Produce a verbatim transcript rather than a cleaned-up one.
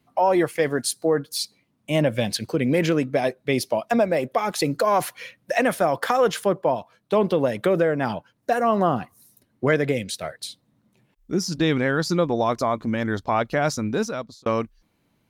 all your favorite sports and events, including Major League ba- Baseball, M M A, boxing, golf, the N F L, college football. Don't delay. Go there now. Bet online, where the game starts. This is David Harrison of the Locked On Commanders podcast, and this episode